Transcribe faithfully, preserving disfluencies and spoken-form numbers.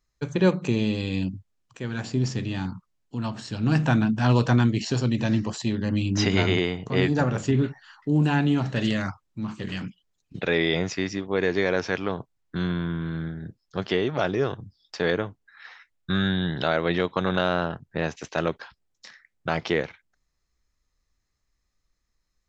Yo creo que, que Brasil sería una opción. No es tan, algo tan ambicioso ni tan imposible mi, mi Sí, plan. Con ir a epa, Brasil un año estaría más que bien. re bien, sí, sí, podría llegar a hacerlo. Mm, ok, válido, severo. Mm, a ver, voy yo con una. Mira, esta está loca. Nada que ver.